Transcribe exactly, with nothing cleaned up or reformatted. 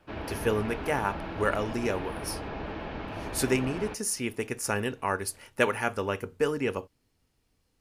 to fill in the gap where Aaliyah was. So they needed to see if they could sign an artist that would have the likability of a